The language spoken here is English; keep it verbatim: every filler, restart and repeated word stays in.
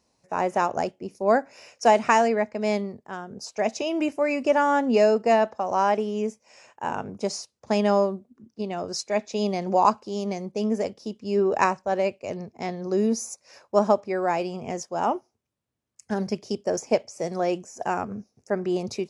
thighs out like before. So I'd highly recommend um, stretching before you get on, yoga, Pilates, um, just plain old, you know, stretching and walking and things that keep you athletic and, and loose will help your riding as well, um, to keep those hips and legs um, from being too